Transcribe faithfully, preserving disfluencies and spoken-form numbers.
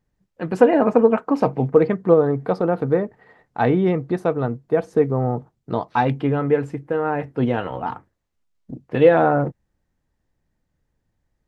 empezarían a pasar otras cosas. Pues, por ejemplo, en el caso de la A F P, ahí empieza a plantearse como, no, hay que cambiar el sistema, esto ya no da. Sería,